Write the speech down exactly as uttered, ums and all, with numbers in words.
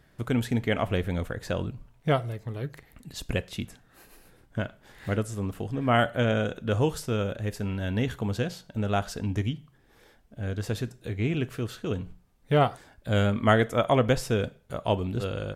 We kunnen misschien een keer een aflevering over Excel doen. Ja, lijkt me leuk. De spreadsheet. Ja, maar dat is dan de volgende. Maar uh, de hoogste heeft een uh, negen komma zes en de laagste een drie. Uh, dus daar zit redelijk veel verschil in. Ja. Uh, maar het uh, allerbeste uh, album, dus uh,